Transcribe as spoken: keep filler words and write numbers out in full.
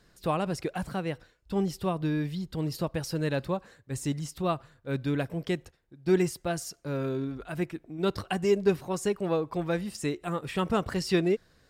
histoire-là, parce qu'à travers ton histoire de vie, ton histoire personnelle à toi, bah, c'est l'histoire euh, de la conquête de l'espace euh, avec notre A D N de français qu'on va, qu'on va vivre. C'est un, je suis un peu impressionné.